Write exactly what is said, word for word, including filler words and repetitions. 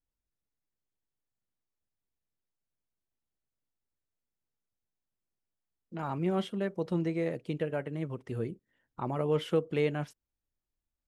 না, আমিও আসলে প্রথম দিকে কিন্ডারগার্টেনেই ভর্তি হই। আমার অবশ্য প্লে